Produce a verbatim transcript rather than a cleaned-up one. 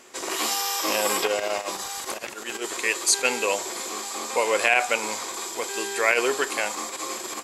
and um, I had to relubricate the spindle. What would happen with the dry lubricant